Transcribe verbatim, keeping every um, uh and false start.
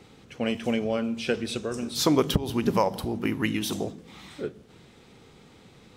twenty twenty-one Chevy Suburbans? Some of the tools we developed will be reusable. Good.